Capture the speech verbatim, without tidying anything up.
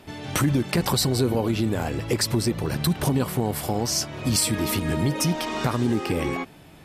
Plus de quatre cents œuvres originales exposées pour la toute première fois en France, issues des films mythiques, parmi lesquels